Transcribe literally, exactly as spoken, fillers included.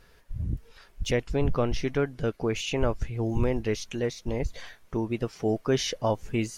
Chatwin considered the question of human restlessness to be the focus of his